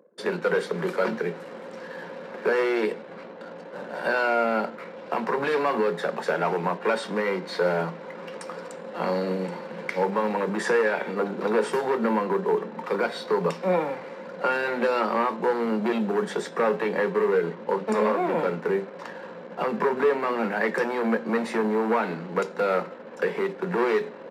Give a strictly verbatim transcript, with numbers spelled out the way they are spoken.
interest of the country. Kay uh, ang problema gud sa pasana ko mga classmates uh, ang ubang mga Bisaya nag nagasugod naman gud kagasto ba. Mm. And uh, akong billboards sa sprouting everywhere all throughout mm. the country. Ang problema nga, I can you mention you one, but uh, I hate to do it.